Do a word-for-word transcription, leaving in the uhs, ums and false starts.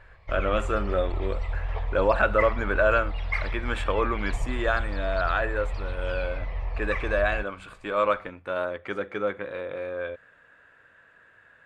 انا مثلا لو لو واحد ضربني بالقلم، اكيد مش هقول له ميرسي يعني، عادي، اصل كده كده يعني ده مش اختيارك انت، كده كده